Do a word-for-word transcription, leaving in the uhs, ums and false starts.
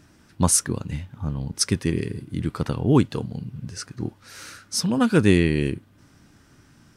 マスクはね、あの、つけている方が多いと思うんですけど、その中で、